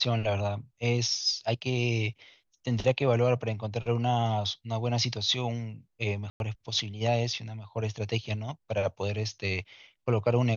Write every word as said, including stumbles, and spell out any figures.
la verdad. Es, hay que, tendría que evaluar para encontrar una, una buena situación, eh, mejores posibilidades y una mejor estrategia, ¿no? Para poder este, colocar un